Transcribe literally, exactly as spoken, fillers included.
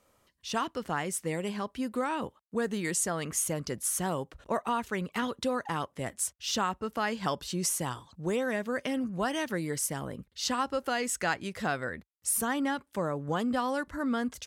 Shopify's there to help you grow. Whether you're selling scented soap or offering outdoor outfits, Shopify helps you sell. Wherever and whatever you're selling, Shopify's got you covered. Sign up for a one dollar per month